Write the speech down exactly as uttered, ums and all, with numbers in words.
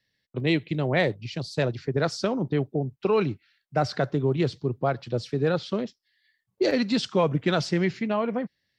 torneio que não é de chancela de federação, não tem o controle das categorias por parte das federações, e aí ele descobre que na semifinal ele vai